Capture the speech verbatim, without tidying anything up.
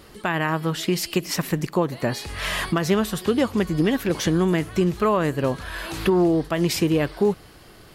παράδοσης και της αυθεντικότητας. Μαζί μας στο στούντιο έχουμε την τιμή να φιλοξενούμε την πρόεδρο του Πανσυριακού